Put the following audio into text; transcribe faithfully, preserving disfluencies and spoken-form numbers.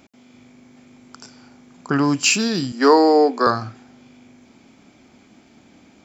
включи йога